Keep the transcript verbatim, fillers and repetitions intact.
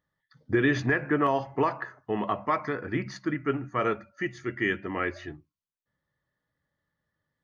Der is net genôch plak om aparte rydstripen foar it fytsferkear te meitsjen.